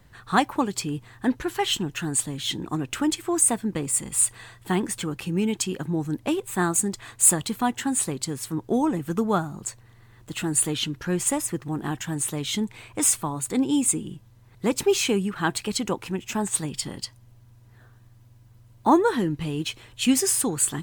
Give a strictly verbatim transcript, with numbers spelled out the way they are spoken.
high-quality and professional translation on a twenty-four seven basis, thanks to a community of more than eight thousand certified translators from all over the world. The translation process with One Hour Translation is fast and easy. Let me show you how to get a document translated. On the home page, choose a source language